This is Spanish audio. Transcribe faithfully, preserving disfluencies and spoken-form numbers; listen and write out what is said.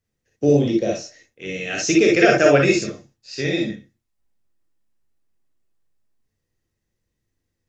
públicas. Eh, así que creo que está buenísimo. Sí.